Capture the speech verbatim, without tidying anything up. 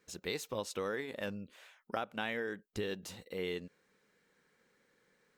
as a baseball story. And Rob Neyer did a